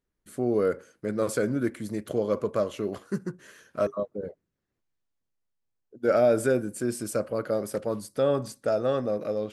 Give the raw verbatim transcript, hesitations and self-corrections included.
Il faut, euh, maintenant, c'est à nous de cuisiner trois repas par jour. Alors, euh, de A à Z, tu sais, c'est- ça prend quand même, ça prend du temps, du talent. dans- alors,